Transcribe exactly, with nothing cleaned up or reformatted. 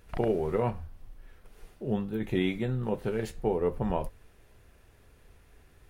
spåra. Under krigen måste de spåra på mat.